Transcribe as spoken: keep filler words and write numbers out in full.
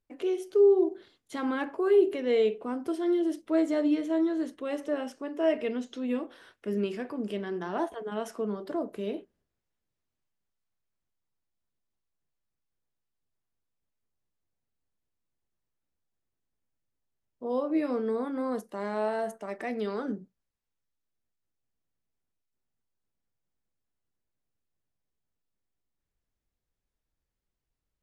que es tu chamaco y que de cuántos años después, ya diez años después, te das cuenta de que no es tuyo, pues mi hija, ¿con quién andabas? ¿Andabas con otro o qué? Obvio, no, no, está, está cañón.